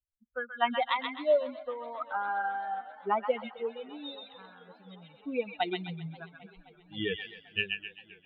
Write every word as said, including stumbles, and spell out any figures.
perbelanjaan dia untuk uh, belajar di Kuala ni uh, macam mana? Itu yang paling murah. Yes.